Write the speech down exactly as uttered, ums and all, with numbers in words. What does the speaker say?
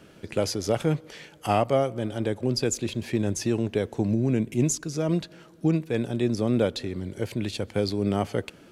Eine klasse Sache, aber wenn an der grundsätzlichen Finanzierung der Kommunen insgesamt und wenn an den Sonderthemen öffentlicher Personennahverkehr